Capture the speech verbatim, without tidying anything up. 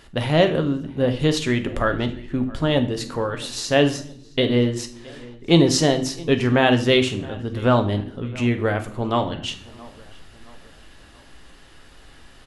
The head of the history department who planned this course says it is, in a sense, a dramatization of the development of geographical knowledge.